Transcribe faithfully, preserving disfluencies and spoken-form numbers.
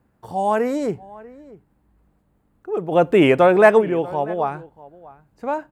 คอดิก็เหมือนปกติตอนแรกก็วิดีโอคอลเมื่อวานใช่ปะ